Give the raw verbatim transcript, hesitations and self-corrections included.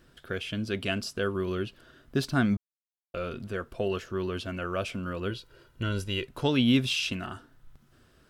Christians against their rulers, this time uh, their Polish rulers and their Russian rulers, known as the Koliyivshchina.